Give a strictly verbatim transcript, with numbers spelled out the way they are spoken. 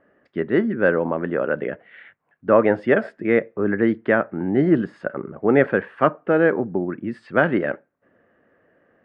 skriver om man vill göra det. Dagens gäst är Ulrika Nielsen. Hon är författare och bor i Sverige.